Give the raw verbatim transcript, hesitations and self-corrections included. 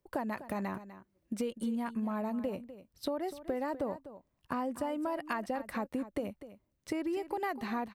ᱠᱟᱱᱟᱜ ᱠᱟᱱᱟ ᱡᱮ ᱤᱧᱟᱹᱜ ᱢᱟᱲᱟᱝ ᱨᱮ ᱥᱚᱨᱮᱥ ᱯᱮᱲᱟ ᱫᱚ ᱟᱞᱡᱟᱭᱢᱟᱨ ᱟᱡᱟᱨ ᱠᱷᱟᱹᱛᱤᱨ ᱛᱮ ᱪᱟᱹᱨᱤᱭᱟᱹ ᱠᱚᱱᱟ ᱫᱷᱟᱨ